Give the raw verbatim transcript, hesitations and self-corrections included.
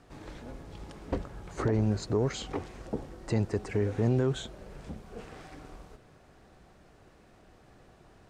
Frameless doors, tinted rear windows.